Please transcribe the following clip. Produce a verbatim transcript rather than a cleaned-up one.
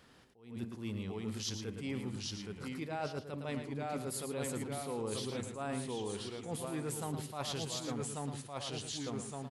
Ou em declínio vegetativo, vegetativo, retirada também por motivo da segurança de pessoas, bens, consolidação de faixas de gestão, de faixas de gestão.